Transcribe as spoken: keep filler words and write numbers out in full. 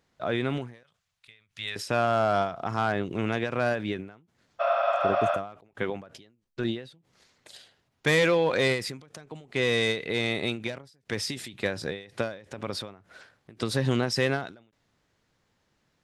Hay una mujer que empieza, ajá, en en una guerra de Vietnam, creo que estaba como que combatiendo y eso. Pero eh, siempre están como que eh, en guerras específicas eh, esta, esta persona. Entonces, en una escena, la